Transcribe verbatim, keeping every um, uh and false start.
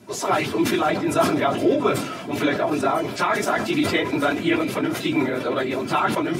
Ausreicht, um vielleicht in Sachen Garderobe und vielleicht auch in Sachen Tagesaktivitäten dann ihren vernünftigen oder ihren Tag vernünftig